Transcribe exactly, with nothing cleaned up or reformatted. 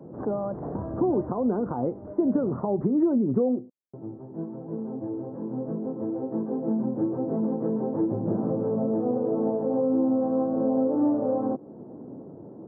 吐槽男孩现正好评热映中。